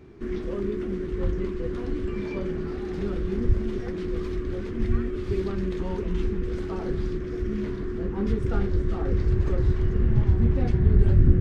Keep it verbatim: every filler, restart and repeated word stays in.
They want to go and see the stars, understand the stars, because we can't do that.